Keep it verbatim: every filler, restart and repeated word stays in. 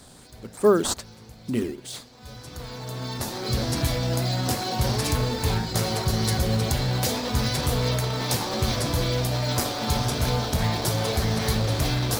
But first, news.